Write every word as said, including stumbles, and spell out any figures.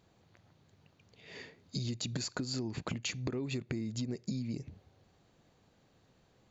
я тебе сказал включи браузер перейди на иви